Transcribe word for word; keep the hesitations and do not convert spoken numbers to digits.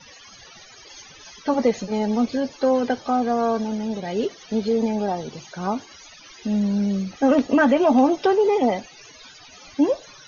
そうですね。もうずっと、だから何年ぐらい ?にじゅう 年ぐらいですか？うーん。まあでも本当にね、ん